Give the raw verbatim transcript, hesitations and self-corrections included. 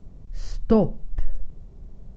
stopp